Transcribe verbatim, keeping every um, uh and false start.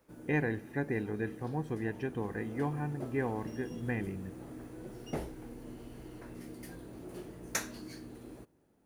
Era il fratello del famoso viaggiatore Johann Georg Gmelin.